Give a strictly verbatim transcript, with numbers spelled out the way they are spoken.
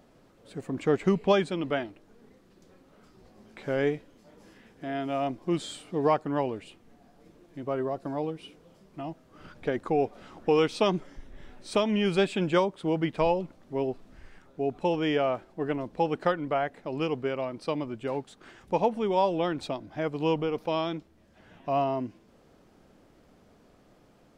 So you're from church. Who plays in the band? Okay. And um, who's rock and rollers? Anybody rock and rollers? No? Okay, cool. Well, there's some some musician jokes we'll be told. We'll we'll pull the uh, we're going to pull the curtain back a little bit on some of the jokes, but hopefully we'll all learn something, have a little bit of fun. Um,